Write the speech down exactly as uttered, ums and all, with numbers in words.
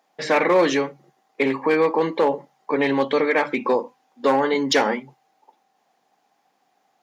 desarrollo, el juego contó con el motor gráfico Dawn Engine.